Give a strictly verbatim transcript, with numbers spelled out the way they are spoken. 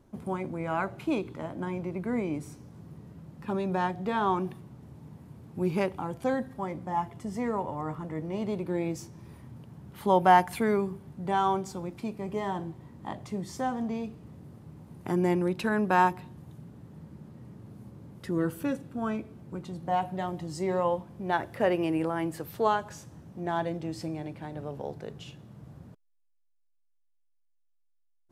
point we are peaked at ninety degrees. Coming back down, we hit our third point back to zero, or one hundred eighty degrees. Flow back through, down, so we peak again at two seventy, and then return back to our fifth point, which is back down to zero, not cutting any lines of flux, not inducing any kind of a voltage.